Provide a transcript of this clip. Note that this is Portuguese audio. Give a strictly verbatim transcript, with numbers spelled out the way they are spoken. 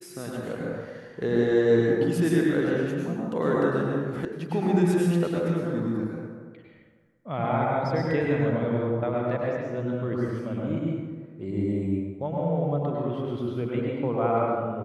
interessante, cara. É, que seria pra gente uma torta, né? De comida assim a gente tá bem tranquilo, cara. Ah, com certeza, mano. Eu tava até pesquisando por cima ali. E como o Mato Grosso do Sul é meio que colado